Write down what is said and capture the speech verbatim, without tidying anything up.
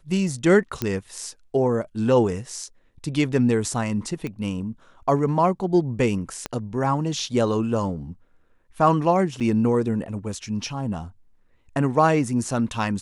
These dirt cliffs, or loess, to give them their scientific name, are remarkable banks of brownish-yellow loam, found largely in northern and western China, and rising sometimes